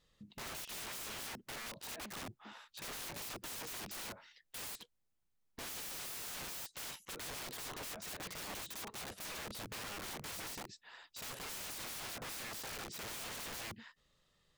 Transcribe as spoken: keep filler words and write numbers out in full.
So it's ability to just businesses. So